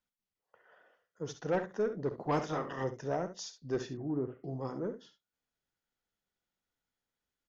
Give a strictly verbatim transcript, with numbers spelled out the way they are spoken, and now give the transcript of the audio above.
Es tracta de quatre retrats de figures humanes.